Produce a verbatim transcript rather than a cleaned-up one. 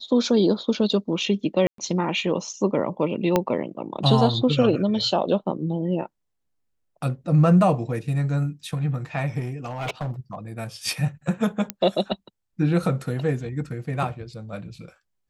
宿舍一个宿舍就不是一个人，起码是有四个人或者六个人的嘛，就在哦，宿舍里那么小就很闷呀。呃，呃闷倒不会，天天跟兄弟们开黑，然后还胖不少那段时间，就是很颓废，整一个颓废大学生啊，就是。